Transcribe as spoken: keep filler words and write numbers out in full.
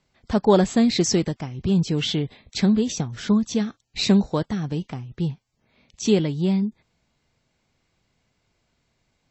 他过了三十岁的改变就是成为小说家，生活大为改变，戒了烟，